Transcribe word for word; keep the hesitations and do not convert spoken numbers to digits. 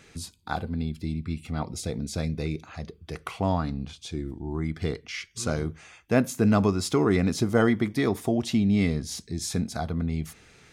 Adam and Eve D D P came out with a statement saying they had declined to repitch. Mm. So that's the nub of the story, and it's a very big deal. fourteen years is since Adam and Eve